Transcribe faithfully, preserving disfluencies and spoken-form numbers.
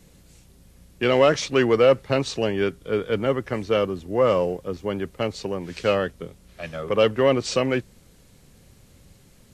You know, actually, without penciling it, it, it never comes out as well as when you pencil in the character. I know. But I've drawn it so many